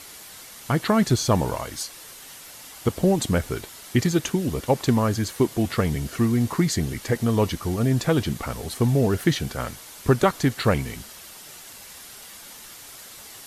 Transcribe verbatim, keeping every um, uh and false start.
I try to summarize. The Paunce method. It is a tool that optimizes football training through increasingly technological and intelligent panels for more efficient and productive training.